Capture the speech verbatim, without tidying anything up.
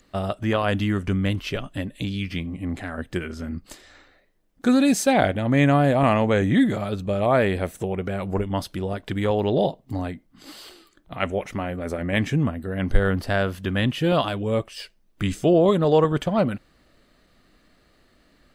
uh, the idea of dementia and aging in characters, and because it is sad. I mean, I, I don't know about you guys, but I have thought about what it must be like to be old a lot. Like, I've watched my, as I mentioned, my grandparents have dementia. I worked before in a lot of retirement